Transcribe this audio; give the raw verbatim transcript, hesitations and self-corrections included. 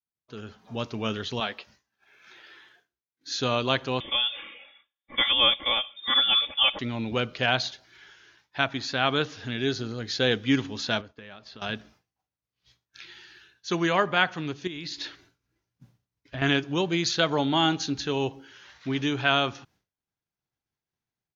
the what the weather's like. So I'd like to also on the webcast. Happy Sabbath, and it is, as I say, a beautiful Sabbath day outside. So we are back from the feast, and it will be several months until we do have